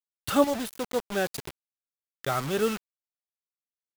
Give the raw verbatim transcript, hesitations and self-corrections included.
ପ୍ରଥମ ବିଶ୍ୱକପ୍ ମ୍ୟାଚ୍‌ରେ କାମେରୁନ୍